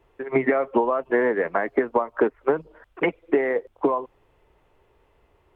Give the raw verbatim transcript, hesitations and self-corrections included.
bir milyar dolar nerede? Merkez Bankası'nın tek de kural